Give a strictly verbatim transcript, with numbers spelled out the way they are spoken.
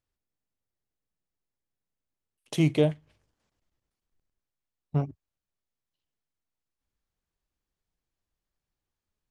ठीक है। हम्म।